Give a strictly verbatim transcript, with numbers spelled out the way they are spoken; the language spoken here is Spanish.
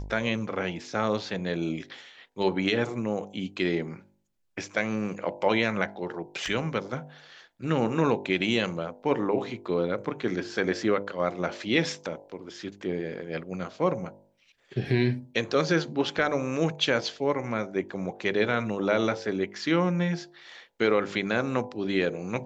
tan enraizados en el gobierno y que están, apoyan la corrupción, ¿verdad? No, no lo querían, ¿verdad? Por lógico, ¿verdad? Porque les- se les iba a acabar la fiesta, por decirte de, de alguna forma. Ujú. Entonces buscaron muchas formas de como querer anular las elecciones, pero al final no pudieron, no